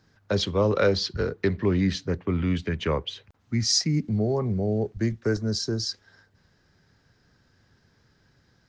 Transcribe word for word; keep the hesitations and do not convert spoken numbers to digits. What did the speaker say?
as well as uh, employees that will lose their jobs. We see more and more big businesses